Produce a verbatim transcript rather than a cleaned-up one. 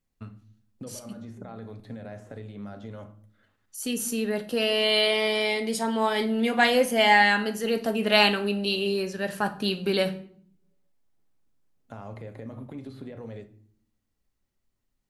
Dopo la Sì. magistrale continuerà a essere lì, immagino. Sì, sì, perché diciamo il mio paese è a mezz'oretta di treno, quindi super fattibile. Ah, ok, ok, ma quindi tu studi a Roma, hai detto?